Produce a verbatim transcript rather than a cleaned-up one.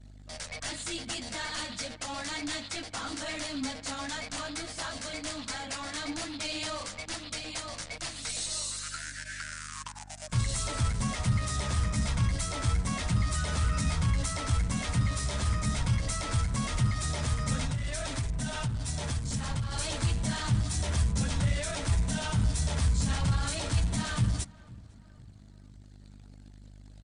ਅਸੀਂ ਗਿੱਧਾ ਅੱਜ ਪਾਉਣਾ ਨੱਚ ਭਾਂਗੜ ਮਚਾਉਣਾ ਤੁਹਾਨੂੰ ਸਭ ਨੂੰ ਹਰਾਉਣਾ ਮੁੰਡਿਓ ਮੁੰਡਿਓ